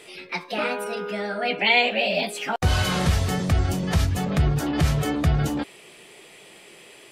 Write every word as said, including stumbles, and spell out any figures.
I've got to go away, baby, it's cold.